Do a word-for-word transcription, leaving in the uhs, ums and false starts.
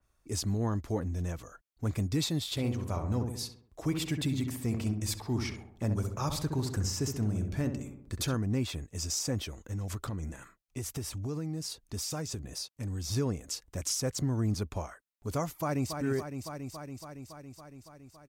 is more important than ever. When conditions change without notice, quick strategic thinking is crucial. And with obstacles consistently impending, determination is essential in overcoming them. It's this willingness, decisiveness, and resilience that sets Marines apart. With our fighting spirit, fighting, fighting, fighting, fighting, fighting, fighting, fighting, fighting,